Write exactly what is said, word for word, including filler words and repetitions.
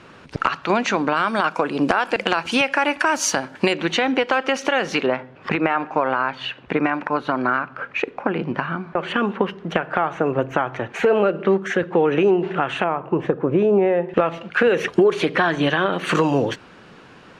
Atunci umblam la colindat la fiecare casă. Ne duceam pe toate străzile. Primeam colaș, primeam cozonac și colindam. Așa am fost de acasă învățată. Să mă duc să colind așa cum se cuvine la căs. Orice caz era frumos.